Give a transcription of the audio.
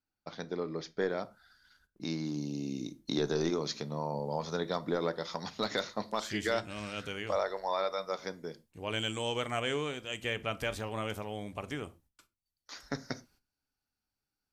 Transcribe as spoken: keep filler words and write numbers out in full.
la gente lo, lo espera. Y, y ya te digo, es que no vamos a tener que ampliar la caja la caja mágica sí, sí, no, ya te digo. Para acomodar a tanta gente. Igual en el nuevo Bernabéu hay que plantearse alguna vez algún partido.